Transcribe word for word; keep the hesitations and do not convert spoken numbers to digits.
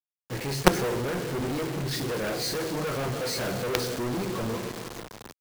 Aquesta forma podria considerar-se un avantpassat de l'estudi com